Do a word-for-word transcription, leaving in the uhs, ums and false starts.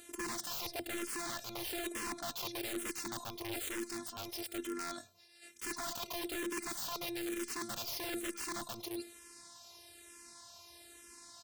Questa sottoposizione inizia il gruppo a chiedere il vaccino contro le febbre influenza stagionale, che porta molte indicazioni nel ricevere sia il vaccino contro il